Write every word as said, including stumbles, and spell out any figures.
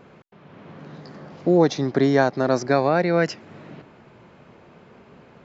очень приятно разговаривать